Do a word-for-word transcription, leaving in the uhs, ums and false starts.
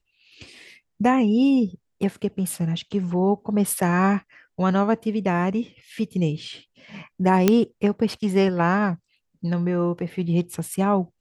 Daí eu fiquei pensando, acho que vou começar uma nova atividade fitness. Daí eu pesquisei lá no meu perfil de rede social